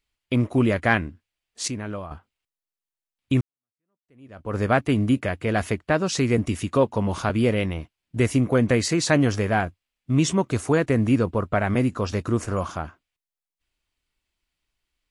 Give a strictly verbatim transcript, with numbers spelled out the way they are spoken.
en Culiacán, Sinaloa. Información obtenida por Debate indica que el afectado se identificó como Javier N., de cincuenta y seis años de edad, mismo que fue atendido por paramédicos de Cruz Roja.